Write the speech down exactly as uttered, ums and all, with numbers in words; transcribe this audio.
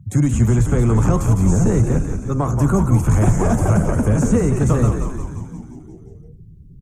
Natuurlijk je willen spelen om geld te verdienen. Zeker. Dat mag natuurlijk ook niet vergeten worden. Zeker, zeker.